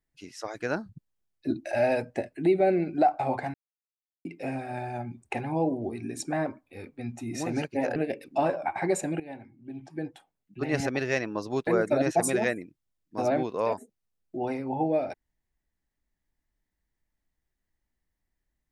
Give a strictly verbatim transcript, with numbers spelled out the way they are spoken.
صح كده؟ آه تقريبا، لا هو كان آه كان هو واللي اسمها بنت منى سمير زكي تقريبا. غانم، اه حاجه سمير غانم، بنت بنته اللي دنيا هي سمير غانم، مظبوط، بنت دنيا طالعين سمير مصيف، غانم. طالعين مظبوط اه. مصيف وهو